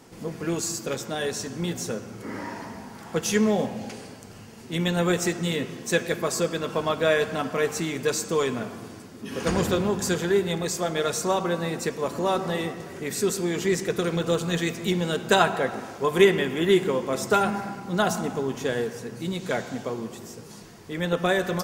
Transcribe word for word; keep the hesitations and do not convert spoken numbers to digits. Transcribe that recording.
Ну, плюс Страстная Седмица. Почему именно в эти дни Церковь особенно помогает нам пройти их достойно? Потому что, ну, к сожалению, мы с вами расслабленные, теплохладные, и всю свою жизнь, которой мы должны жить именно так, как во время Великого Поста, у нас не получается и никак не получится. Именно поэтому